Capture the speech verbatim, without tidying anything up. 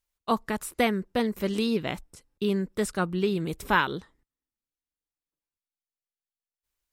och att stämpeln för livet inte ska bli mitt fall.